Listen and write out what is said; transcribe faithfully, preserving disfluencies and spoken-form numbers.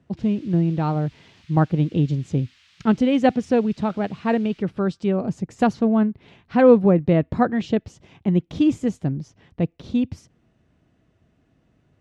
multi-million dollar marketing agency. On today's episode, we talk about how to make your first deal a successful one, how to avoid bad partnerships, and the key systems that keeps